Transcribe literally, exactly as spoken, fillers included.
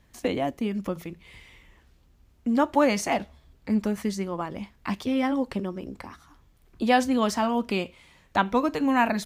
hace ya tiempo, en fin. No puede ser. Entonces digo, vale, aquí hay algo que no me encaja. Y ya os digo, es algo que tampoco tengo una respuesta